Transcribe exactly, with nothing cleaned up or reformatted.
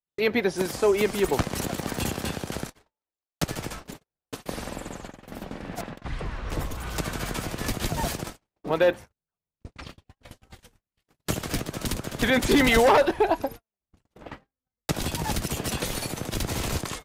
E M P, this is so EMPable. One dead. He didn't see me, what?